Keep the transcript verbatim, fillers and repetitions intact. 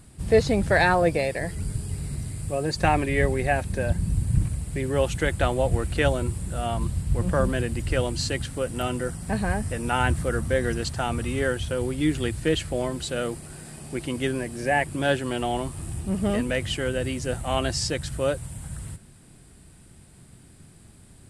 fishing for alligator. Well, this time of the year we have to be real strict on what we're killing. Um, we're mm-hmm. permitted to kill them six foot and under, uh-huh. and nine foot or bigger this time of the year. So we usually fish for them so we can get an exact measurement on him mm-hmm. and make sure that he's an honest six foot.